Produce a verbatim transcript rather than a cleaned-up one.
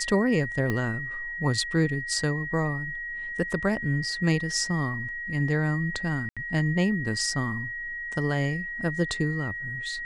story of their love was bruited so abroad that the Bretons made a song in their own tongue and named this song The Lay of the Two Lovers.